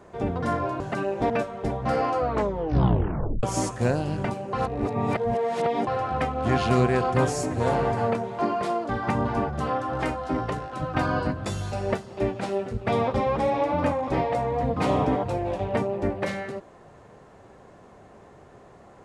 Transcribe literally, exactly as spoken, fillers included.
Тоска, дежурит тоска.